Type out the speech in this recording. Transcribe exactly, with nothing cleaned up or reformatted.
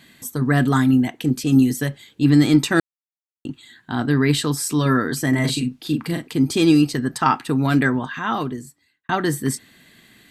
It's the redlining that continues, the, even the internal, uh, the racial slurs. And as you keep continuing to the top to wonder, well, how does how does this